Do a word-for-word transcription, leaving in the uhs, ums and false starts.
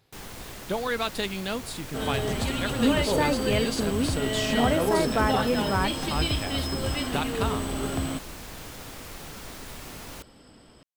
Don't worry about taking notes. You can find links to everything discussed in this episode's show notes at podcast dot com.